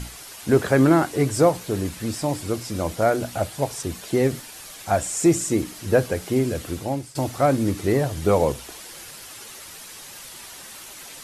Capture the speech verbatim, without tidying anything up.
Le Kremlin exhorte les puissances occidentales à forcer Kiev à cesser d'attaquer la plus grande centrale nucléaire d'Europe.